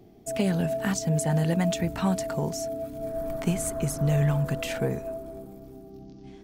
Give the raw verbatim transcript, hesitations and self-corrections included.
Scale of atoms and elementary particles, this is no longer true.